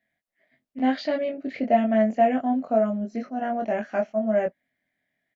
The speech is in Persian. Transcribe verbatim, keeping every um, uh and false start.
نقشم این بود که در منظر عام کارآموزی کنم و در خفا مربی